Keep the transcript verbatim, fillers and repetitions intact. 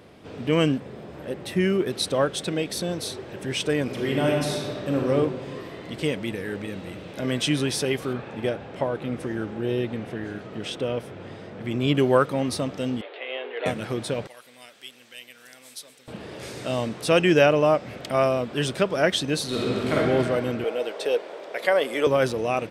Doing at two, it starts to make sense. If you're staying three nights in a row, you can't beat an Airbnb. I mean, it's usually safer. You got parking for your rig and for your, your stuff. If you need to work on something, you can. You're not in a hotel parking lot beating and banging around on something. Um, so I do that a lot. Uh, there's a couple, actually, this is a, kind of rolls right into another tip. I kind of utilize a lot of